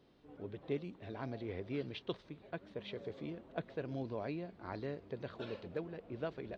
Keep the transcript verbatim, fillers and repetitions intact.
وبالتالي العملية هذه مش تضفي أكثر شفافية، أكثر موضوعية على تدخلات الدولة، إضافة إلى